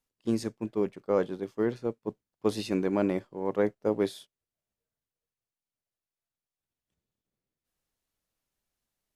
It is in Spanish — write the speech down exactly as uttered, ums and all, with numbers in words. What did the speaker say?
quince punto ocho caballos de fuerza, po- posición de manejo recta, pues